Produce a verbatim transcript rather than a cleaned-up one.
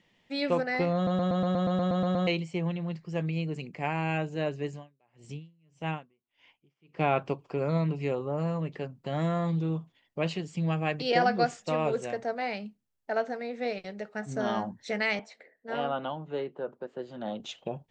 Vivo, né? tocando. Ele se reúne muito com os amigos em casa, às vezes vão em barzinho, sabe? E fica tocando violão e cantando. Eu acho assim uma vibe E ela tão gosta de música gostosa. também? Ela também veio com essa Não, genética? ela Não? não veio tanto com essa genética.